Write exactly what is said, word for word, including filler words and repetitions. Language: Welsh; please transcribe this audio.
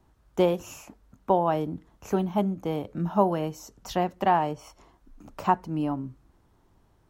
dull, boen, llwynhendy, mhowys, trefdraeth, cadmiwm.